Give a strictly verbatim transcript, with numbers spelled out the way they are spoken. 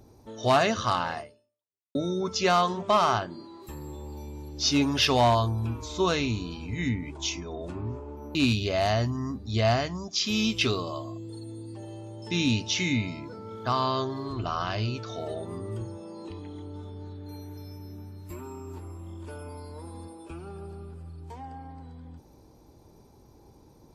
淮海无江畔，清霜岁欲穷。一言言期者，必去当来同。